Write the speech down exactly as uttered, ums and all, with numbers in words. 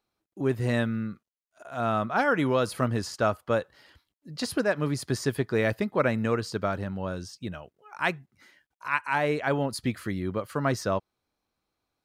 with him. Um, I already was from his stuff, but just with that movie specifically, I think what I noticed about him was, you know, I, I, I won't speak for you, but for myself,